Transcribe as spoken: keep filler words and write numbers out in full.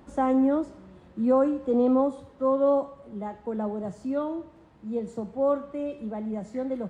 años y hoy tenemos toda la colaboración y el soporte y validación de los